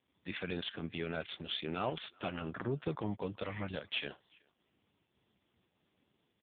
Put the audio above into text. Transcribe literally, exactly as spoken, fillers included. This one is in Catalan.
diferents campionats nacionals tant en ruta com contrarellotge.